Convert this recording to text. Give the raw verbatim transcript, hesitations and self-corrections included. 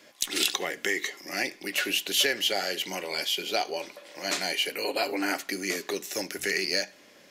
It was quite big, right? Which was the same size, more or less, as that one. Right, and I said, oh, that one half give you a good thump if it hit you.